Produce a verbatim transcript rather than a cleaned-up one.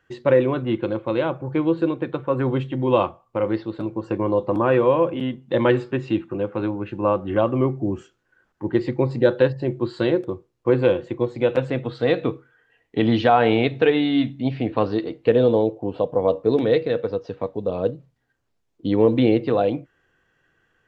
disse para ele uma dica, né? Eu falei, ah, por que você não tenta fazer o vestibular? Para ver se você não consegue uma nota maior e é mais específico, né? Fazer o vestibular já do meu curso. Porque se conseguir até cem por cento, pois é, se conseguir até cem por cento, ele já entra e, enfim, fazer, querendo ou não, um curso aprovado pelo M E C, né? Apesar de ser faculdade, e o ambiente lá é